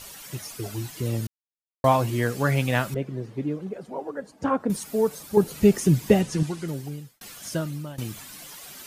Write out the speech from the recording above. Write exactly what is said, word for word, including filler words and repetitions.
It's the weekend. We're all here. We're hanging out, making this video. And guess what? We're going to talk in sports, sports picks, and bets, and we're going to win some money.